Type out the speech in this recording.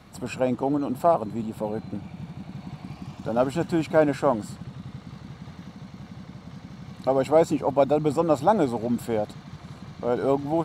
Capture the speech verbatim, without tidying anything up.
Beschränkungen und fahren wie die Verrückten. Dann habe ich natürlich keine Chance. Aber ich weiß nicht, ob er dann besonders lange so rumfährt. Weil irgendwo